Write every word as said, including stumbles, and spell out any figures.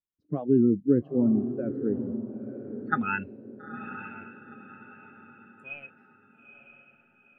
It's probably the rich one that's racist. Come on.